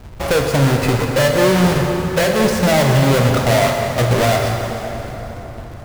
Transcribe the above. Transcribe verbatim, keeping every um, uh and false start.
Folks on YouTube, every, every small view in the car of the left